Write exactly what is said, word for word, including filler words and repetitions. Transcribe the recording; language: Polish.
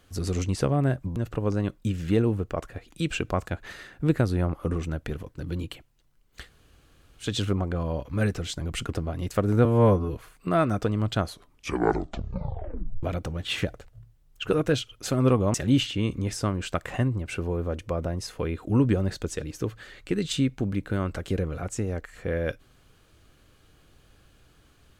zróżnicowane w prowadzeniu i w wielu wypadkach i przypadkach wykazują różne pierwotne wyniki. Przecież wymagało merytorycznego przygotowania i twardych dowodów, no a na to nie ma czasu. Trzeba ratować świat. Szkoda też, swoją drogą, specjaliści nie chcą już tak chętnie przywoływać badań swoich ulubionych specjalistów, kiedy ci publikują takie rewelacje jak